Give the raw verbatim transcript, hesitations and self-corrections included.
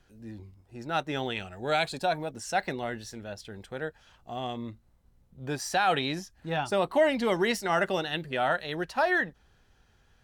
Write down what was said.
he's not the only owner. We're actually talking about the second largest investor in Twitter, um, the Saudis. Yeah. So according to a recent article in N P R, a retired